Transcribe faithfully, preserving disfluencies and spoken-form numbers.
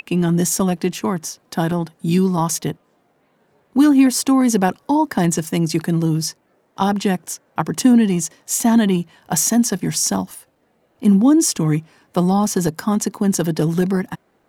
on this selected shorts, titled You Lost It. We'll hear stories about all kinds of things you can lose: objects, opportunities, sanity, a sense of yourself. In one story, the loss is a consequence of a deliberate act.